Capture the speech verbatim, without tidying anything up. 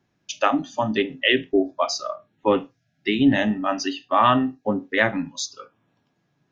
stammt von den Elbhochwasser, vor denen man sich wahren und bergen musste.